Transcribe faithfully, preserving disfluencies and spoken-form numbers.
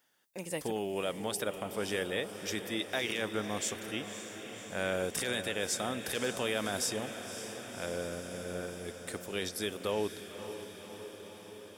Exactement. Pour la, moi, c'était la première fois que j'y allais. J'ai été agréablement surpris. Euh, très intéressant, une très belle programmation. Euh, que pourrais-je dire d'autre?